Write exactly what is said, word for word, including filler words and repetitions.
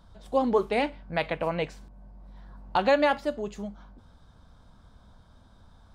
उसको हम बोलते हैं मेकाट्रॉनिक्स। अगर मैं आपसे पूछूं